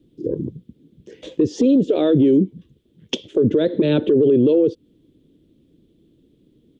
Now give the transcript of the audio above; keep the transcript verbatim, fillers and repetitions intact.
This seems to argue for direct map to really lowest